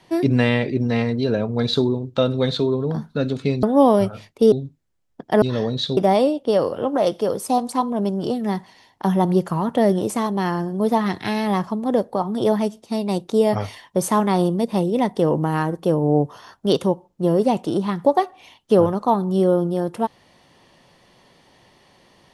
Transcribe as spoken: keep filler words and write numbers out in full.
Inna Inna với lại ông Quang Su luôn, tên Quang Su luôn đúng không, tên trong phim. Đúng À, rồi thì ờ, như là Quang Su. thì đấy kiểu lúc đấy kiểu xem xong rồi mình nghĩ rằng là ờ, làm gì có trời, nghĩ sao mà ngôi sao hạng A là không có được có người yêu hay hay này kia. À, Rồi sau này mới thấy là kiểu mà kiểu nghệ thuật giới giải trí Hàn Quốc ấy, kiểu à, nó còn nhiều nhiều